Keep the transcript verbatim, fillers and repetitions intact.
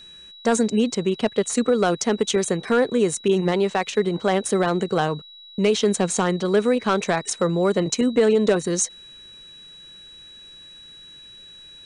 Doesn't need to be kept at super low temperatures and currently is being manufactured in plants around the globe. Nations have signed delivery contracts for more than two billion doses.